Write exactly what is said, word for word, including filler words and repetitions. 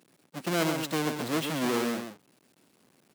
You can understand the position you're in.